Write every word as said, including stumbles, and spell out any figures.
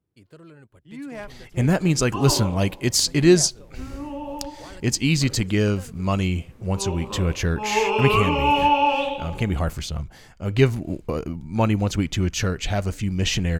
And that means, like, listen, like, it's it is it's easy to give money once a week to a church. I mean, it can be. Um, it can be hard for some. Uh, give uh, money once a week to a church, have a few missionaries